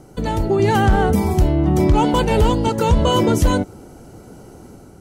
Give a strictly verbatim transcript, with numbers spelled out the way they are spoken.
Nanguya, kombo nelonga kombo